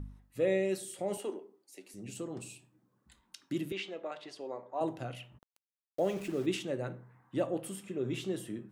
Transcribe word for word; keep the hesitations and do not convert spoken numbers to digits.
Ve son soru, sekizinci sorumuz. Bir vişne bahçesi olan Alper on kilo vişneden ya otuz kilo vişne suyu